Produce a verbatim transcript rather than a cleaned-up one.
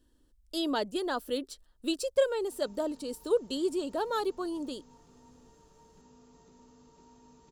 ఈ మధ్య నా ఫ్రిడ్జ్ విచిత్రమైన శబ్దాలు చేస్తూ డీజేగా మారిపోయింది.